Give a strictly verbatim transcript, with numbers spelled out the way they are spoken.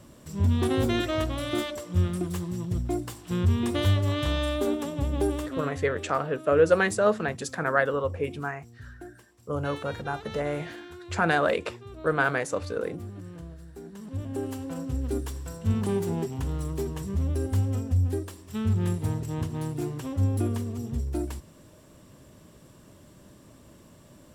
One of my favorite childhood photos of myself, and I just kind of write a little page in my little notebook about the day, trying to like remind myself to like